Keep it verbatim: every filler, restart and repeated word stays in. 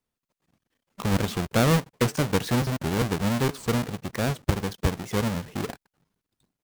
Como resultado, estas versiones anteriores de Windows fueron criticadas por desperdiciar energía.